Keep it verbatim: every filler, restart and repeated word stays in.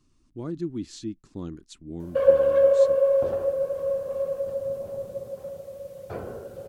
Why do we see climates warm and recent?